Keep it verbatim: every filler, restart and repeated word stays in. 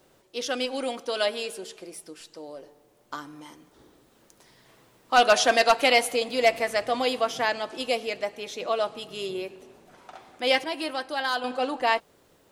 és a mi Urunktól, a Jézus Krisztustól. Amen. Hallgassa meg a keresztény gyülekezet a mai vasárnap igehirdetési alapigéjét, melyet megírva találunk a Lukács